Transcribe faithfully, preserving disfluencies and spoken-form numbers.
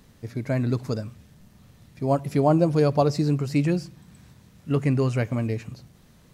if you're trying to look for them. If you want, if you want them for your policies and procedures, look in those recommendations.